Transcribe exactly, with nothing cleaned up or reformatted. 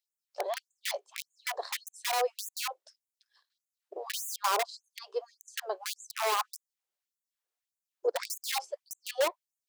لغاية دلوقتي أنا دخلت ثانوي بالضبط وما أعرفش إزاي جبنا مثلًا مجموع ثانوية عامة ودخلت نفس الكلية